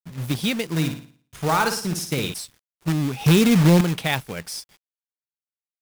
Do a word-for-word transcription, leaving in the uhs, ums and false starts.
vehemently Protestant states who hated Roman Catholics